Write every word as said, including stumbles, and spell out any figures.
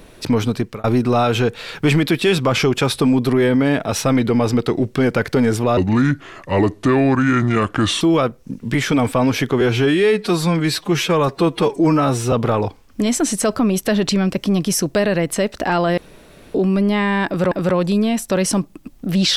možno tie pravidlá, že vieš, my tu tiež s Bašou často mudrujeme a sami doma sme to úplne takto nezvládli, ale teórie nejaké sú a píšu nám fanúšikovia, že jej to som vyskúšala, toto u nás zabralo. Nie som si celkom istá, že či mám taký nejaký super recept, ale u mňa v, ro- v rodine, z ktorej som vyšla,